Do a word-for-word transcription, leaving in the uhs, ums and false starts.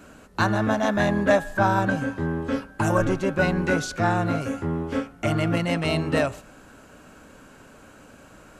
Anna mana mende fani, awa di de bende skani, ene mene mende